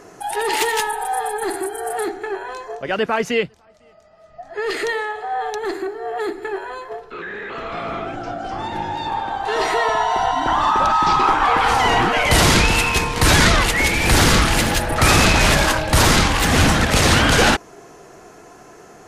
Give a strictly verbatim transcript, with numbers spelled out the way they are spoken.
Regardez par ici.